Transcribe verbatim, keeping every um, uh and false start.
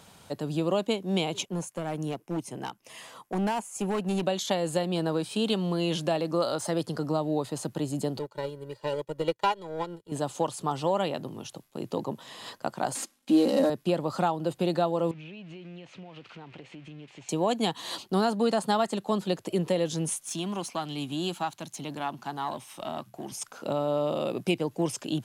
Это в Европе мяч на стороне Путина. У нас сегодня небольшая замена в эфире. Мы ждали гла- советника главы Офиса президента Украины Михаила Подоляка, но он из-за форс-мажора, я думаю, что по итогам как раз пе- первых раундов переговоров в Джиде не сможет к нам присоединиться сегодня. Но у нас будет основатель Conflict Intelligence Team Руслан Левиев, автор телеграм-каналов Курск, Пепел Курск и